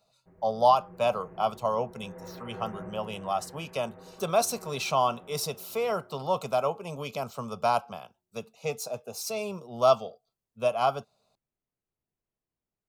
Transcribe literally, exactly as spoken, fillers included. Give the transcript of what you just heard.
a lot better. Avatar opening to three hundred million last weekend. Domestically, Sean, is it fair to look at that opening weekend from The Batman that hits at the same level that Avatar